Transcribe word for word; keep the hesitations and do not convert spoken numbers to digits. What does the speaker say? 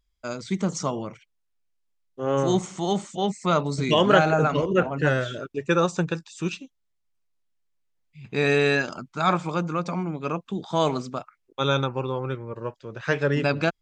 آه، سويت هتصور. اه. اوف اوف اوف يا ابو انت زيد، لا عمرك لا لا، انت ما عمرك آه، اقولكش. قبل كده اصلا كلت سوشي؟ إيه، تعرف لغايه دلوقتي عمري ما جربته خالص بقى. ولا انا برضو عمري ما جربته، دي حاجه ده غريبه. بجد.